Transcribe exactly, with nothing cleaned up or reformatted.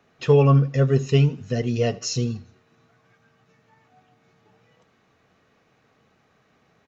told him everything that he had seen.